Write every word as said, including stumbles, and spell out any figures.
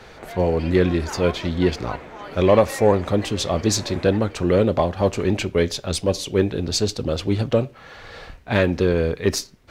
for nearly thirty years now. A lot of foreign countries are visiting Denmark to learn about how to integrate as much wind in the system as we have done. And uh, it's